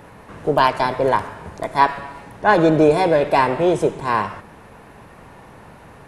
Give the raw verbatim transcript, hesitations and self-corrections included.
ครูบาอาจารย์เป็นหลักนะครับก็ยินดีให้บริการพี่สิทธา